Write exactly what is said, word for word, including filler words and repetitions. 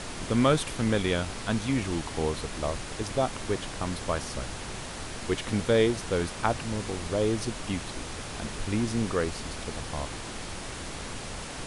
The most familiar and usual cause of love is that which comes by sight, which conveys those admirable rays of beauty and pleasing graces to the heart.